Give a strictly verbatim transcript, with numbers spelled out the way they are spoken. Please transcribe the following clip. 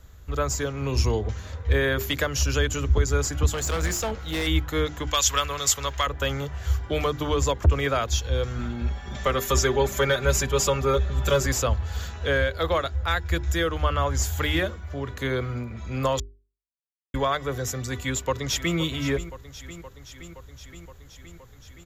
no jogo. Uh, ficamos sujeitos depois a situações de transição e é aí que, que o Passos Brandão na segunda parte tem uma, duas oportunidades um, para fazer o gol, foi na, na situação de, de transição. Uh, agora, há que ter uma análise fria, porque um, nós e o Águeda vencemos aqui o Sporting de Espinho e...